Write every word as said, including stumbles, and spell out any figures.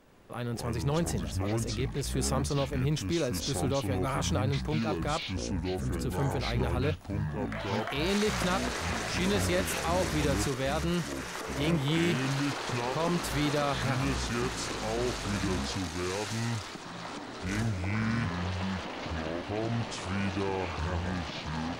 einundzwanzig neunzehn. Das war das Ergebnis für Samsonov im Hinspiel, als Düsseldorf ja überraschend einen Punkt abgab. fünf zu fünf in eigener Halle. Und ähnlich knapp schien es jetzt auch wieder zu werden. Yingyi kommt wieder. Schien es jetzt auch wieder zu werden. Yingyi kommt wieder.